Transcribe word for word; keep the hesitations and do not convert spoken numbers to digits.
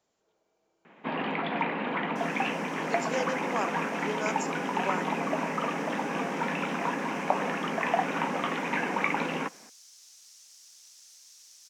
Татьянин парк, двенадцать два.